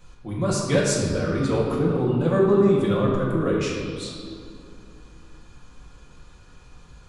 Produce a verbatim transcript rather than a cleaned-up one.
We must get some berries or Clint will never believe in our preparations.